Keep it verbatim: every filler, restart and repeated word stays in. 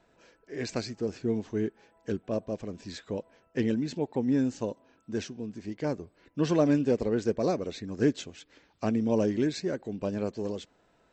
esta situación fue el Papa Francisco en el mismo comienzo de su pontificado, no solamente a través de palabras, sino de hechos. Animó a la Iglesia a acompañar a todas las